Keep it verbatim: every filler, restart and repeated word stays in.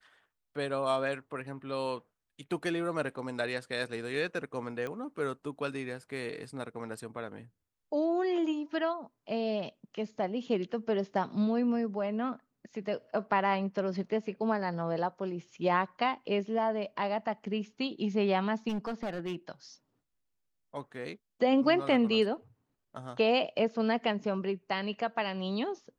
Pero a ver, por ejemplo, ¿y tú qué libro me recomendarías que hayas leído? Yo ya te recomendé uno, pero tú ¿cuál dirías que es una recomendación para mí? Un libro eh, que está ligerito, pero está muy, muy bueno. Si te- eh, para introducirte así como a la novela policíaca, es la de Agatha Christie y se llama Cinco Cerditos. Ok, Tengo no la conozco. entendido Ajá. que es una canción británica para niños